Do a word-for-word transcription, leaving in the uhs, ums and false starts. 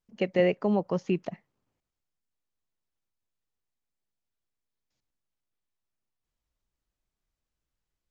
que te dé como cosita.